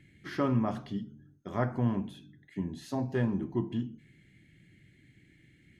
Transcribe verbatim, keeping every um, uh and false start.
Sean Marquis raconte qu'une centaine de copies